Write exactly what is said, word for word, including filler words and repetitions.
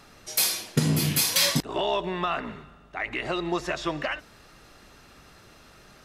Drogen, Mann! Dein Gehirn muss ja schon ganz...